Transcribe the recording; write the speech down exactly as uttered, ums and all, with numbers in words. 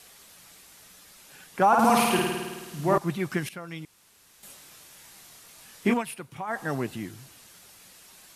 God wants to work with you concerning you. He wants to partner with you.